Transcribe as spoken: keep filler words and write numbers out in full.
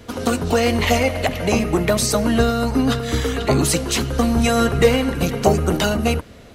Tôi quên hết gạt đi buồn đau sâu lưng. Điều gì trước tôi nhớ đến ngày tôi còn thơ ngây.